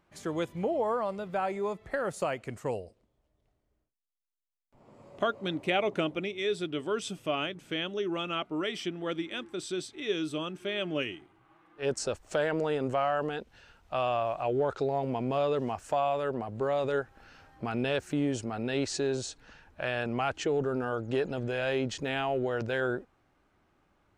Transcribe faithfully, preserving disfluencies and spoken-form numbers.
With more on the value of parasite control. Parkman Cattle Company is a diversified family-run operation where the emphasis is on family. It's a family environment. Uh, I work along my mother, my father, my brother, my nephews, my nieces, and my children are getting of the age now where they're